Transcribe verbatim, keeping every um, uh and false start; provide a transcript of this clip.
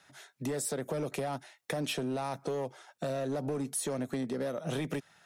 di essere quello che ha cancellato eh, l'abolizione, quindi di aver ripristinato